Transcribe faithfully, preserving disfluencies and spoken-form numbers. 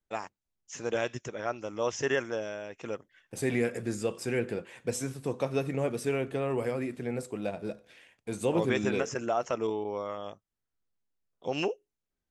لا، السيناريوهات دي بتبقى جامده، اللي هو سيريال كيلر. سيريال بالظبط، سيريال كيلر. بس انت توقعت دلوقتي ان هو هيبقى سيريال كيلر وهيقعد يقتل الناس كلها، لا. الضابط هو بيقتل ال... الناس اللي قتلوا آه، امه.